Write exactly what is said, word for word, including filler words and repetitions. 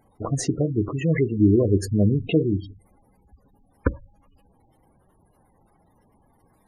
principal de plusieurs jeux vidéo avec son ami Kazuhi.